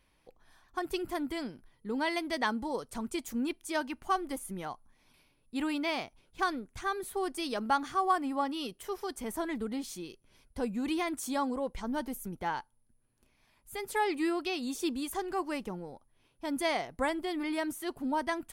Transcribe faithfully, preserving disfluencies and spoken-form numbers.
헌팅턴 등 롱아일랜드 남부 정치 중립 지역이 포함됐으며 이로 인해 현 탐 수오지 연방 하원 의원이 추후 재선을 노릴 시 더 유리한 지형으로 변화됐습니다. 센트럴 뉴욕의 이십이 선거구의 경우 현재 브랜든 윌리엄스 공화당